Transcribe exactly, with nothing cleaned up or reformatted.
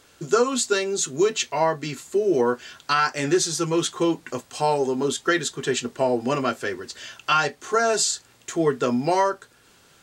those things which are before, I, and this is the most quote of Paul, the most greatest quotation of Paul, one of my favorites, I press toward the mark